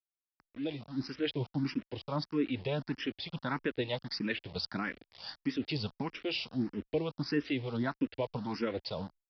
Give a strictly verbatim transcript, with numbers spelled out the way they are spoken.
нали, се среща в публичното пространство, е идеята, че психотерапията е някакси нещо безкрайно. Мисля, ти започваш от първата сесия и вероятно това продължава цял,